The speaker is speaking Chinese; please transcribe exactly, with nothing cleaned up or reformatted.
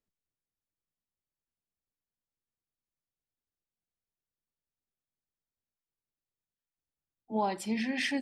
我其实是